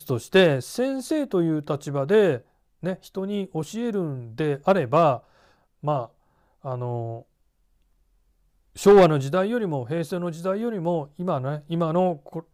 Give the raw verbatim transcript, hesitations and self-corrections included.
として先生という立場で、ね、人に教えるんであれば、まああの昭和の時代よりも平成の時代よりも今ね今の